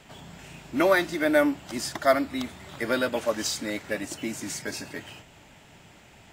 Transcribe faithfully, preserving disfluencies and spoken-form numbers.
No antivenom is currently available for this snake that is species specific.